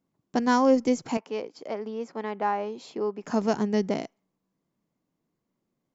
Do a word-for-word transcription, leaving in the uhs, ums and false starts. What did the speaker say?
But now with this package at least when I die she will be covered under that